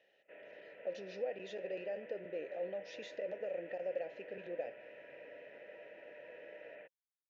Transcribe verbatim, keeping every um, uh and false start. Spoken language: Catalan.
Els usuaris agrairan també el nou sistema d'arrencada gràfica millorat.